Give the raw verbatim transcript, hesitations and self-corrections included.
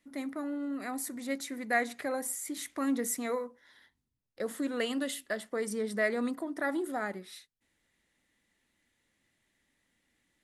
O tempo é, um, é uma subjetividade que ela se expande, assim. Eu, eu fui lendo as, as poesias dela e eu me encontrava em várias.